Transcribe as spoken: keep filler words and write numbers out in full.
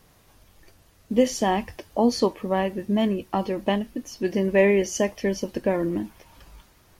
This Act also provided many other benefits within various sectors of the government.